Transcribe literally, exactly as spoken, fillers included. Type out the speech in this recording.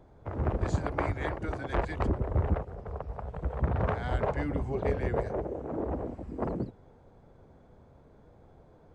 This is the main entrance and exit, and beautiful hill area.